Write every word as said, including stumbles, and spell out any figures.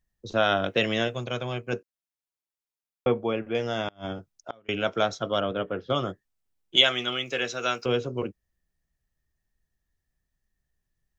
O sea, termina el contrato con el pretor, pues vuelven a abrir la plaza para otra persona. Y a mí no me interesa tanto eso porque